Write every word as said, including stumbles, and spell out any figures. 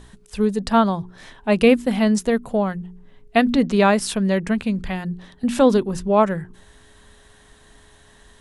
through the tunnel. I gave the hens their corn, emptied the ice from their drinking pan, and filled it with water.